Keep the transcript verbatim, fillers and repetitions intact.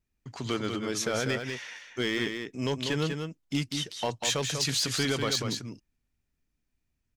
kullanıyordum mesela. Hani, hani e, Nokia'nın ilk altmış altı çift sıfır ile başladım.